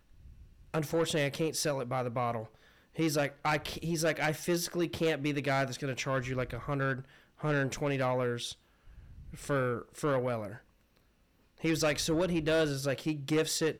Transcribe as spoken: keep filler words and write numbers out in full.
unfortunately, I can't sell it by the bottle. He's like, I, he's like, I physically can't be the guy that's going to charge you like one hundred dollars, one hundred twenty dollars for for a Weller. He was like, so what he does is like he gifts it